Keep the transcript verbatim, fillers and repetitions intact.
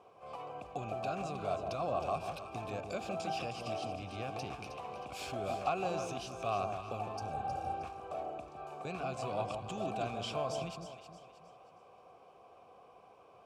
Und dann sogar dauerhaft in der öffentlich-rechtlichen Mediathek. Für alle sichtbar und teilbar. Wenn also auch du deine Chance nicht